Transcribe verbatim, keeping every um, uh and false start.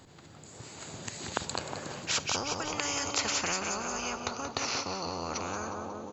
школьная цифровая платформа